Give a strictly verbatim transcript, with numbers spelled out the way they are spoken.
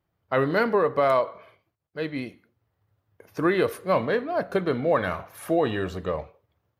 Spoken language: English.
I remember about maybe three or no, maybe not, it could have been more now, four years ago.